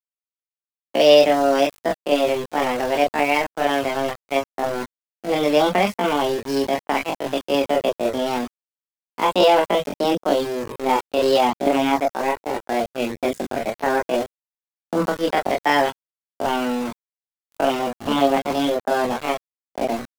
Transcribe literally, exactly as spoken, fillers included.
pero esto que bueno, logré pagar fueron de unos préstamos, de un préstamo y, y las tarjetas de crédito que tenían hace ya bastante tiempo y la quería terminar de pagar para el precio porque estaba que un poquito apretado con, con cómo iba saliendo todo lo resto, pero